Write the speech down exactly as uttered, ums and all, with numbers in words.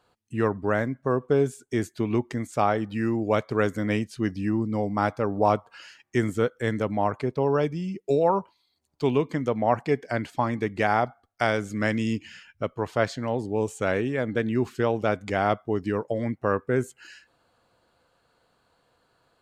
your brand purpose is to look inside you, what resonates with you, no matter what in the in the market already, or to look in the market and find a gap, as many uh, professionals will say, and then you fill that gap with your own purpose.